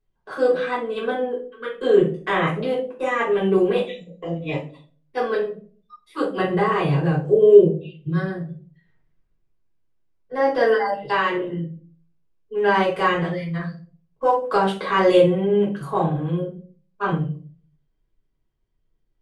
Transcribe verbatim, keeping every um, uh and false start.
คือพันธุ์นี้มันมันอืดอาดยืดยาดมันดูไม่เอากันเนี่ยแต่มันฝึกมันได้อะแบบโอ้เก่งมากน่าจะรายการรายการอะไรนะพวก Got Talent ของฝั่ง